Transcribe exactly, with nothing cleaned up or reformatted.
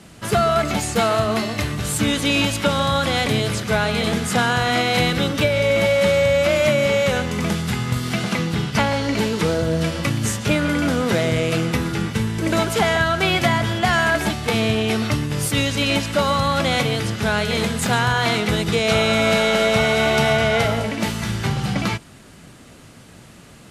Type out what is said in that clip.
Told you so. Susie's gone and it's crying time again. Angry words in the rain. Don't tell me that love's a game. Susie's gone and it's crying time again.